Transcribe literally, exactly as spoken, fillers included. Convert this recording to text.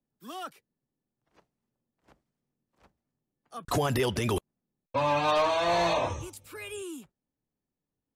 Look! A Quandale Dingle. Oh! It's pretty!